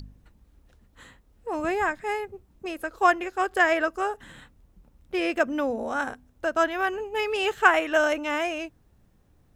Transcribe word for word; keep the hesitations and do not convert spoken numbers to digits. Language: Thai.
หนูก็อยากให้มีสักคนที่เข้าใจแล้วก็ดีกับหนูอะแต่ตอนนี้มันไม่มีใครเลยไง